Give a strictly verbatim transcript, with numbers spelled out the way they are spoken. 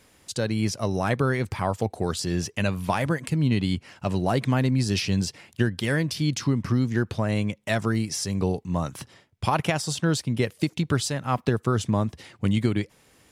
studies, a library of powerful courses, and a vibrant community of like-minded musicians, you're guaranteed to improve your playing every single month. Podcast listeners can get fifty percent off their first month when you go to